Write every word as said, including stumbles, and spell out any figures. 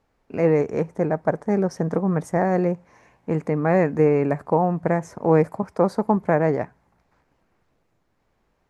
le- este, la parte de los centros comerciales, el tema de, de las compras, o es costoso comprar allá?